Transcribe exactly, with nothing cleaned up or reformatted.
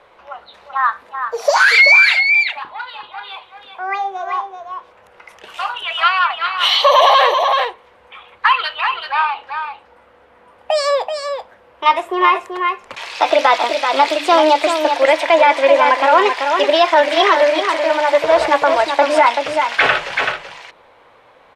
Надо снимать, снимать. Так, ребята, ребята, на плите у меня тушится курочка, я отварила макароны, и приехал Дима, которому надо срочно помочь. Побежали, побежали.